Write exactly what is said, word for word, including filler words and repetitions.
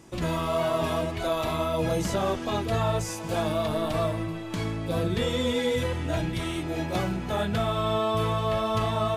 Nakaaway sa pagasdang, galit nanimog ang tanan.